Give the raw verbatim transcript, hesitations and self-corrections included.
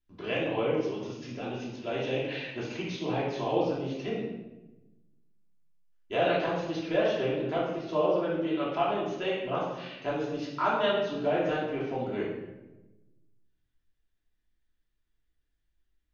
Brennholz und es zieht alles ins Fleisch ein. Das kriegst du halt zu Hause nicht hin. Ja, da kannst du nicht querstellen. Du kannst nicht zu Hause, wenn du dir in der Pfanne ein Steak machst, kann es nicht annähernd so geil sein wie vom Grill.